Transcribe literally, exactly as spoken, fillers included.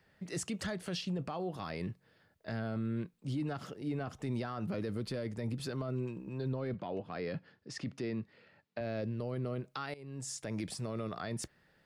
Es gibt halt verschiedene Baureihen. Ähm, je nach, je nach den Jahren, weil der wird ja, dann gibt es immer eine neue Baureihe. Es gibt den äh, neun neun eins, dann gibt es neun neun eins